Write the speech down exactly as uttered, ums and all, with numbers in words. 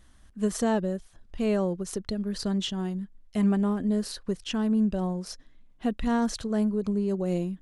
The Sabbath, pale with September sunshine and monotonous with chiming bells, had passed languidly away.